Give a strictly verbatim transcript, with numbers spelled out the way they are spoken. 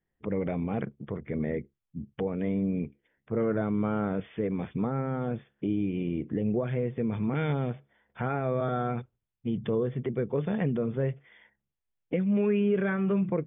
programar porque me ponen programas C++ y lenguajes C++, Java y todo ese tipo de cosas. Entonces es muy random porque